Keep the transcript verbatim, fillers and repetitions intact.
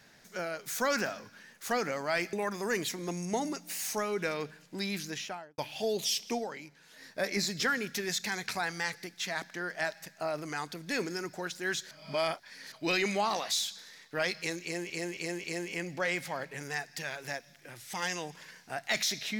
uh, Frodo, Frodo, right? Lord of the Rings. From the moment Frodo leaves the Shire, the whole story uh, is a journey to this kind of climactic chapter at uh, the Mount of Doom. And then, of course, there's uh, William Wallace, right, in in in in in Braveheart, and that uh, that uh, final uh, execution